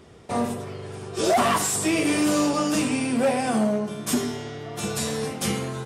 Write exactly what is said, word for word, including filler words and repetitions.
I still believe in